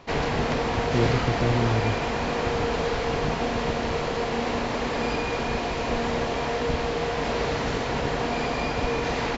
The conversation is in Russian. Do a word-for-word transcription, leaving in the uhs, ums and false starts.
Я бы хотел на море.